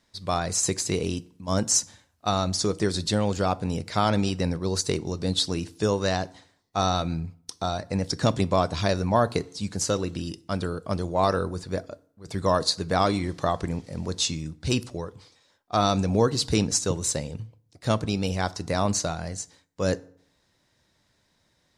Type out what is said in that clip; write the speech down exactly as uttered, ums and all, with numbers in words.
by six to eight months. Um, so if there's a general drop in the economy, then the real estate will eventually fill that. Um, uh, and if the company bought at the height of the market, you can suddenly be under underwater with with regards to the value of your property and, and what you paid for it. Um, the mortgage payment is still the same. The company may have to downsize, but